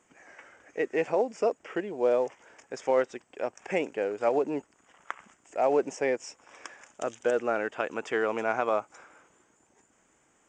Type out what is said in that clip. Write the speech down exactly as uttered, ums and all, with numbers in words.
it, it holds up pretty well as far as a, a paint goes. I wouldn't I wouldn't say it's a bed liner type material. I mean, I have a